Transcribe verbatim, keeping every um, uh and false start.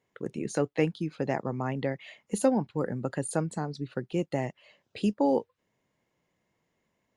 with you. So thank you for that reminder. It's so important because sometimes we forget that people